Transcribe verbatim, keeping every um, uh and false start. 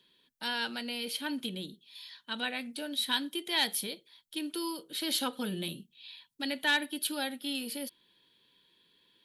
আহ, মানে শান্তি নেই। আবার একজন শান্তিতে আছে কিন্তু সে সফল নেই, মানে তার কিছু আর কি সে